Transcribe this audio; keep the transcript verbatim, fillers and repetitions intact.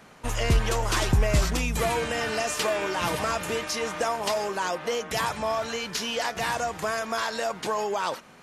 And your hype man, we rollin', let's roll out. My bitches don't hold out. They got Marley G, I gotta buy my little bro out.